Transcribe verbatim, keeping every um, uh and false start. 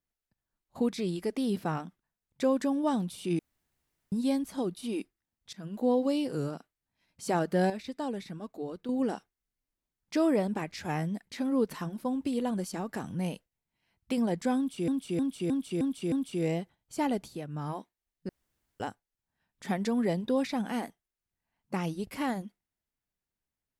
忽至一个地方，周中望去，云烟凑聚，城郭巍峨，晓得是到了什么国都了。周人把船撑入藏风避浪的小港内，定了庄决，决下了铁锚了。船中人多上岸，打一看，